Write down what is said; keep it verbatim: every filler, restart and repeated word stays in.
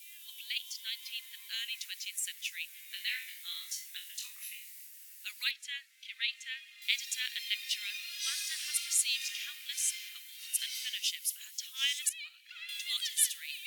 of late nineteenth and early twentieth century American art and photography. A writer, curator, editor, and lecturer, Wanda has received countless awards and fellowships for her tireless work to art history,